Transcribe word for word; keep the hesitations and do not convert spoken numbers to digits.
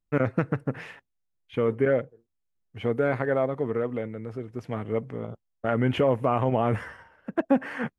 مش هوديها مش هوديها اي حاجه لها علاقه بالراب، لان الناس اللي بتسمع الراب ما امنش اقف معاهم على